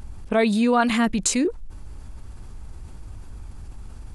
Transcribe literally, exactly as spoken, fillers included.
But are you unhappy too?